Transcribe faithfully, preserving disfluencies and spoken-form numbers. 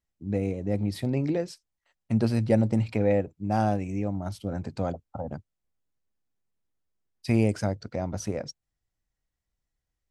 de, de admisión de inglés, entonces ya no tienes que ver nada de idiomas durante toda la carrera. Sí, exacto, quedan vacías.